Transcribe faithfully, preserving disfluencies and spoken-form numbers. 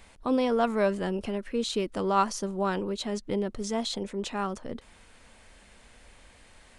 Only a lover of them can appreciate the loss of one which has been a possession from childhood.